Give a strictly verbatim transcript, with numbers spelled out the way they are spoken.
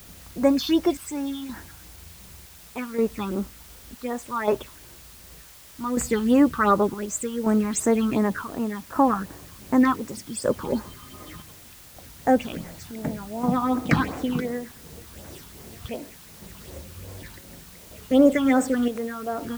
then she could see everything, just like most of you probably see when you're sitting in a car, in a car, and that would just be so cool. Okay, so we're gonna walk out here. Okay. Anything else we need to know about this?